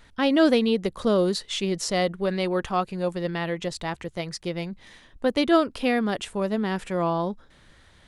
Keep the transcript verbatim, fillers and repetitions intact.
"I know they need the clothes," she had said when they were talking over the matter just after Thanksgiving, "but they don't care much for them after all."